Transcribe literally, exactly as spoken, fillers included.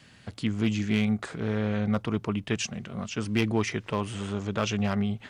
taki wydźwięk natury politycznej, to znaczy zbiegło się to z wydarzeniami